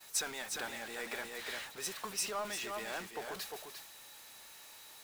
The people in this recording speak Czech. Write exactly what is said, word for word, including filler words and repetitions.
Jsem je, Daniel Jäger. Vizitku vysíláme živě, pokud... pokud